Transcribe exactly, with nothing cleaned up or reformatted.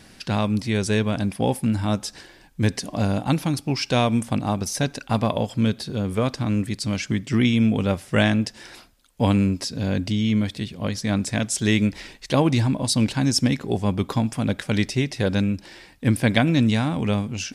Buchstaben, die er selber entworfen hat, mit äh, Anfangsbuchstaben von A bis Z, aber auch mit äh, Wörtern wie zum Beispiel Dream oder Friend. Und äh, die möchte ich euch sehr ans Herz legen. Ich glaube, die haben auch so ein kleines Makeover bekommen von der Qualität her, denn im vergangenen Jahr oder